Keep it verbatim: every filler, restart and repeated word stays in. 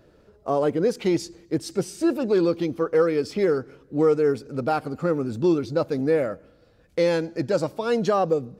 Uh, like in this case, it's specifically looking for areas here where there's, in the back of the chromosome where there's blue, there's nothing there. And it does a fine job of